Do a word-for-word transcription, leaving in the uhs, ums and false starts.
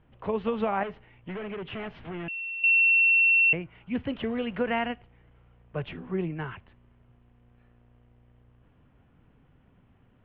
Close those eyes. You're going to get a chance for you. Okay? You think you're really good at it, but you're really not.